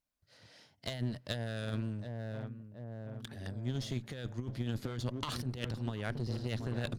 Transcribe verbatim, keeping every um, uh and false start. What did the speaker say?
En um, um, uh, Music Group Universal achtendertig miljard. Dus het is echt een, een